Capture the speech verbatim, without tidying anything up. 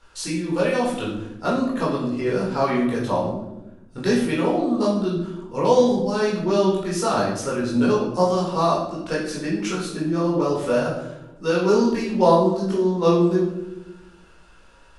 See you very often, and come and hear how you get on. And if in all London, or all the wide world besides, there is no other heart that takes an interest in your welfare, there will be one little lonely